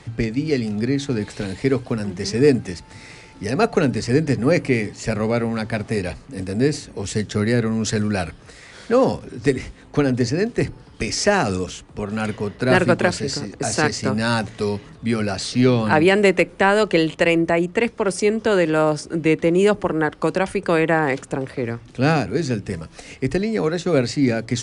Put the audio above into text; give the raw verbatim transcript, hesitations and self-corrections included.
pedía el ingreso de extranjeros con antecedentes. Y además con antecedentes no es que se robaron una cartera, ¿entendés? O se chorearon un celular. No, te, con antecedentes pesados por narcotráfico, narcotráfico ases, asesinato, violación. Habían detectado que el treinta y tres por ciento de los detenidos por narcotráfico era extranjero. Claro, ese es el tema. Esta línea Horacio García, que